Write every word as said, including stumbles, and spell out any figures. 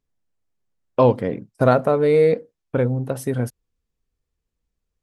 Ok, trata de preguntas y respuestas.